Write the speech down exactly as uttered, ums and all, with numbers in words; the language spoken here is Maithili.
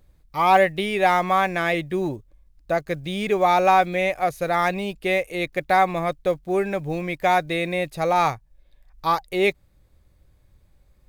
आर.डी. रामानायडू 'तकदीरवाला'मे असरानीकेँ एकटा महत्वपूर्ण भूमिका देने छलाह आ एक